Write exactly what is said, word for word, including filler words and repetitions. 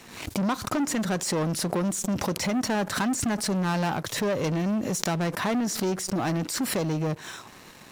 Die Machtkonzentration zugunsten potenter transnationaler AkteurInnen ist dabei keineswegs nur eine zufällige